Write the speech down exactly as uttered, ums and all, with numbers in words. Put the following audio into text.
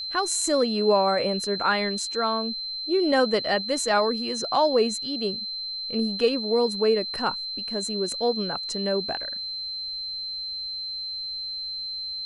"How silly you are," answered Iron Strong. "You know that at this hour he is always eating." And he gave World's Weight a cuff because he was old enough to know better.